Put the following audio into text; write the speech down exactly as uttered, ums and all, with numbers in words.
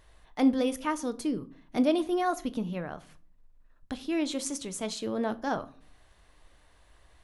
and Blaise Castle too, and anything else we can hear of. But here is your sister says she will not go.